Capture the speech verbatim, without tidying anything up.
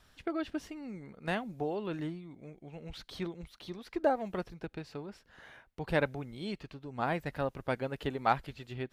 A gente pegou, tipo assim, né, um bolo ali, um- um- uns quilos, uns quilos que davam pra trinta pessoas, porque era bonito e tudo mais, né, aquela propaganda, aquele marketing de rede